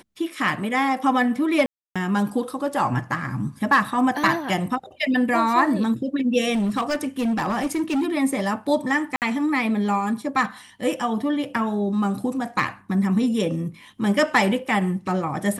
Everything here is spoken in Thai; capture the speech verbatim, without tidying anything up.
ที่ขาดไม่ได้พอมันทุเรียนมามังคุดเขาก็จะออกมาตามใช่ป่ะเขามาอ่าตัดกันเพราะทุเรียนมันร้อใช่ใช่นมังคุดมันเย็นเขาก็จะกินแบบว่าเอ้ยฉันกินทุเรียนเสร็จแล้วปุ๊บร่างกายข้างในมันร้อนใช่ป่ะเอ้ยเอาทุเรียนเอามังคุดมาตัดมันทำให้เย็นมันก็ไปด้วยกันตลอดจะ